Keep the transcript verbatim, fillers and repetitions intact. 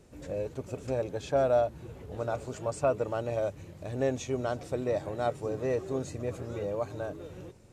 تكثر فيها القشاره وما نعرفوش مصادر، معناها هنا نشريو من عند الفلاح ونعرفوا هذا تونسي مية بالمية، واحنا